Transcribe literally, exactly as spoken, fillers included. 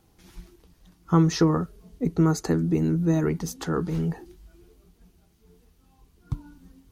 I'm sure it must have been very disturbing.